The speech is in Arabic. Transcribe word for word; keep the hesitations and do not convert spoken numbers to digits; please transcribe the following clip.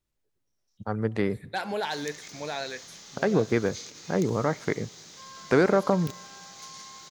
على الميد ايه؟ لا، مول على اللتر، مول على لتر، مول ايوه على لتر. كده. ايوه رايح فين؟ طب ايه الرقم